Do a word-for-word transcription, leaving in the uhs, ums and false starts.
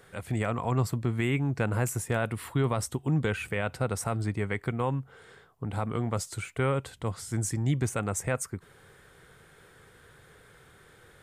Da finde ich auch noch so bewegend. Dann heißt es ja, du früher warst du unbeschwerter, das haben sie dir weggenommen und haben irgendwas zerstört, doch sind sie nie bis an das Herz gekommen.